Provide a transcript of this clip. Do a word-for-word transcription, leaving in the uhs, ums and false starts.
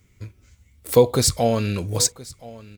Focus on what's